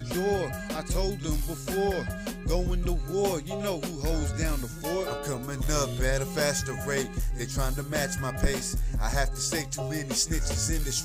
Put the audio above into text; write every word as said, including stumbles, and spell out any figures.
Sure, I told them before, going to war, you know who holds down the fort. I'm coming up at a faster rate, they trying to match my pace. I have to say too many snitches in this